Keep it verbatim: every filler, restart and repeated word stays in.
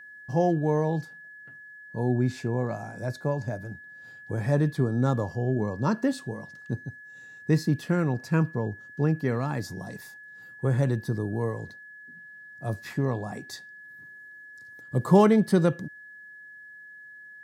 The whole world, oh, we sure are. That's called heaven. We're headed to another whole world. Not this world. This eternal, temporal, blink your eyes life. We're headed to the world of pure light. According to the